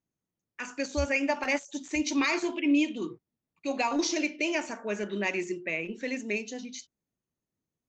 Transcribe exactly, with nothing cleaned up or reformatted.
as pessoas ainda parecem que tu te sente mais oprimido. Porque o gaúcho, ele tem essa coisa do nariz em pé. Infelizmente, a gente